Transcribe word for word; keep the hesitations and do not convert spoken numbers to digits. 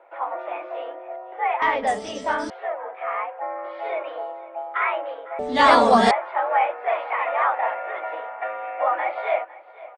同前行，最爱的地方是舞台，是你，爱你，让我们成为最闪耀的自己。我们是